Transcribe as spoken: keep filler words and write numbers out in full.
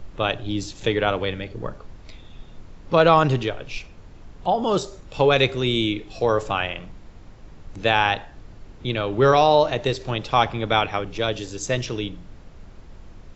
but he's figured out a way to make it work. But on to Judge. Almost poetically horrifying that, you know, we're all at this point talking about how Judge is essentially